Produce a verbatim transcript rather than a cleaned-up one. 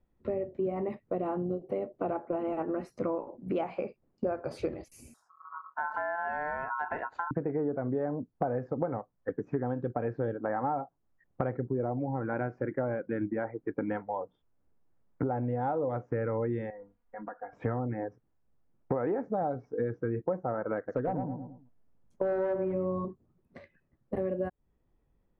súper bien esperándote para planear nuestro viaje de vacaciones. Fíjate que yo también, para eso, bueno, específicamente para eso era la llamada, para que pudiéramos hablar acerca de- del viaje que tenemos planeado hacer hoy en, en vacaciones. ¿Todavía estás este, dispuesta, verdad? Que salgamos. Obvio, la verdad,